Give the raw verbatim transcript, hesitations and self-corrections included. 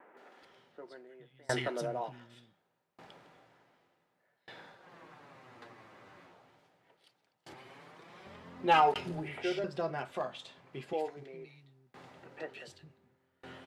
So we're going to sand some of that off. Now, we should have done that first, before we made the piston.